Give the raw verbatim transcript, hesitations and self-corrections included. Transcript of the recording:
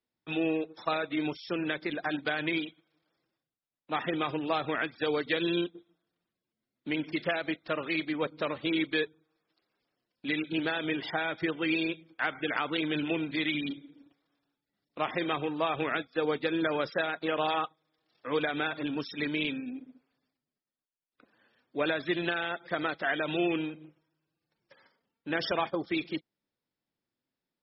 خادم السنة الألباني رحمه الله عز وجل من كتاب الترغيب والترهيب للإمام الحافظ عبد العظيم المنذري رحمه الله عز وجل وسائر علماء المسلمين. ولا زلنا كما تعلمون نشرح في كتاب